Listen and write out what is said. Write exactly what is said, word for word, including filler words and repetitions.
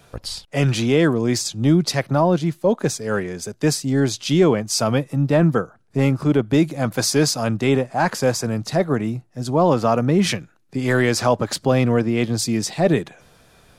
N G A released new technology focus areas at this year's GeoInt Summit in Denver. They include a big emphasis on data access and integrity, as well as automation. The areas help explain where the agency is headed.